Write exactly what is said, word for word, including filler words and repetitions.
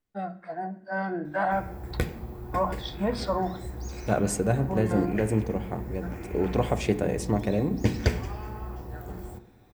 الكلام ده الدهب ما رحتش، نفسي اروح. لا بس دهب لازم برضه لازم تروحها بجد، وتروحها في شتاء، اسمع كلامي.